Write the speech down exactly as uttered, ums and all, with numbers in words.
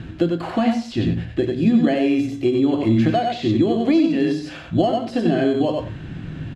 the question that you raised in your introduction. Your readers want to know what